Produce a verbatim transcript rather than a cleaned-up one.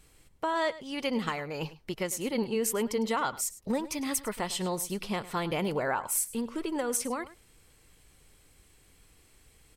But you didn't hire me because you didn't use LinkedIn Jobs. LinkedIn has professionals you can't find anywhere else, including those who aren't